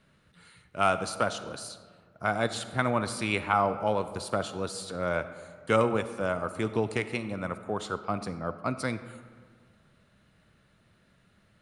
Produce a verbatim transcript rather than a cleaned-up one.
Uh, the specialists. I, I just kind of want to see how all of the specialists uh, go with uh, our field goal kicking, and then of course our punting. Our punting